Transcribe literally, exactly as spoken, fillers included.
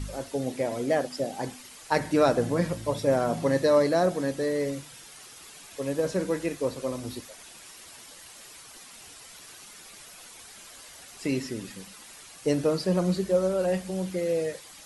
a como que a bailar, o sea, ac- activate, pues, o sea, ponete a bailar, ponete, ponete a hacer cualquier cosa con la música. Sí, sí, sí. Entonces la música de ahora es como que